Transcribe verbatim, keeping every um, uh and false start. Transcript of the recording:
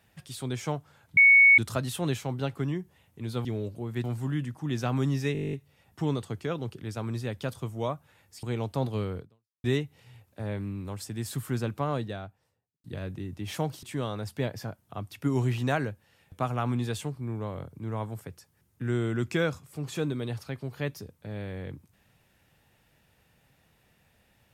qui sont des chants de tradition, des chants bien connus, et nous avons voulu du coup les harmoniser pour notre chœur, donc les harmoniser à quatre voix. Vous pourrez l'entendre dans le C D. Euh, dans le C D Souffles Alpins, il y a, il y a des, des chants qui tuent un aspect un petit peu original par l'harmonisation que nous leur, nous leur avons faite. Le, le chœur fonctionne de manière très concrète. Euh,